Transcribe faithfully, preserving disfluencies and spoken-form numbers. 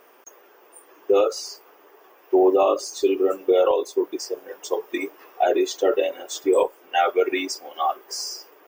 Thus, Toda's children were also descendants of the Arista dynasty of Navarrese monarchs.